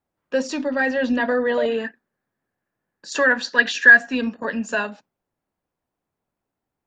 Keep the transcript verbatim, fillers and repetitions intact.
the supervisors never really sort of like stress the importance of